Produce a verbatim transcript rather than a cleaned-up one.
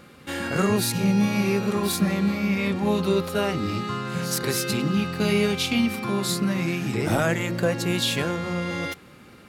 Русскими и грустными будут они, с костяникой очень вкусные, а река течет